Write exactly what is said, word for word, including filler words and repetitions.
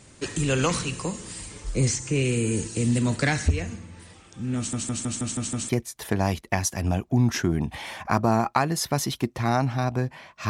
Y lo lógico es que en democracia Jetzt vielleicht erst einmal unschön, aber alles, was ich getan habe,